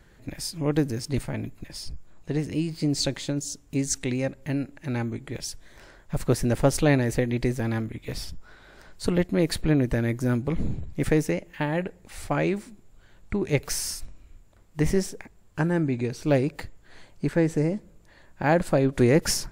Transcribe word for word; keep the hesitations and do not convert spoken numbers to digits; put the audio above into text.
What is this definiteness? That is, each instructions is clear and unambiguous. Of course, in the first line I said it is unambiguous. So let me explain with an example. If I say add five to x, this is unambiguous. Like if I say add five to x,